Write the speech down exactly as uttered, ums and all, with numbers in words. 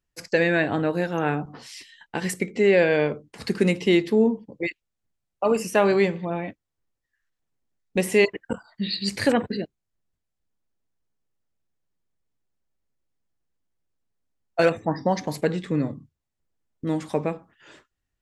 Parce que tu as même un horaire à, à respecter euh, pour te connecter et tout. Oui. Ah oui, c'est ça, oui, oui. Ouais, ouais. Mais c'est c'est très impressionnant. Alors franchement, je pense pas du tout, non. Non, je crois pas.